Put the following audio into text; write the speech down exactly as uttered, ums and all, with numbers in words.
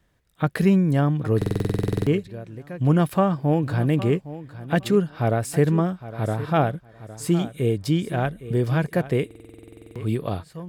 ᱟᱹᱠᱷᱨᱤᱧ ᱧᱟᱢ ᱨᱳᱡᱜᱟᱨ ᱞᱮᱠᱟᱜᱮ ᱢᱩᱱᱟᱯᱷᱟ ᱦᱚᱸ ᱜᱷᱟᱱᱮ ᱜᱮ ᱟᱹᱪᱩᱨ ᱦᱟᱨᱟ ᱥᱮᱨᱢᱟ ᱦᱟᱨᱟ ᱦᱟᱨ ᱥᱤ ᱮ ᱡᱤ ᱟᱨ ᱵᱮᱣᱦᱟᱨ ᱠᱟᱛᱮ ᱦᱩᱭᱩᱜᱼᱟ ᱾